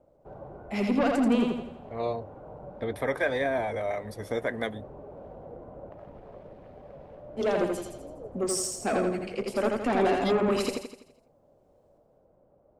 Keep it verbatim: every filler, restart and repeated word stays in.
هجيب وقت منين؟ اه. طب اتفرجت على ايه، على مسلسلات اجنبي؟ دي لعبتي. بص هقول لك اتفرجت على هو ماي